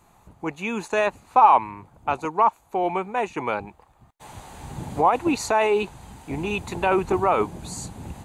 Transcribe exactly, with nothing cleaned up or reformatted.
would use their thumb as a rough form of measurement. Why do we say you need to know the ropes?